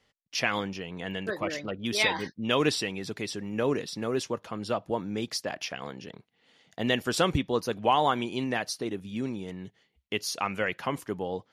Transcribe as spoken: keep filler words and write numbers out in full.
challenging. And then the question, like you yeah. said, noticing is, okay, so notice, notice what comes up, what makes that challenging. And then for some people, it's like, while I'm in that state of union, it's, I'm very comfortable.